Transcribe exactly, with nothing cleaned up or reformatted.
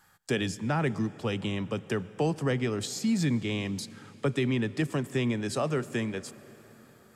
that is not a group play game, but they're both regular season games, but they mean a different thing in this other thing that's